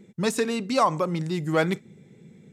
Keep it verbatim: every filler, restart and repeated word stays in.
meseleyi bir anda milli güvenlik